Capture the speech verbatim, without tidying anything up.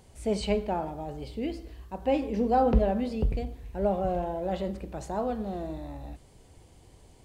se scheitalavas di sus, e poi giocavano della musica, allora la gente che passava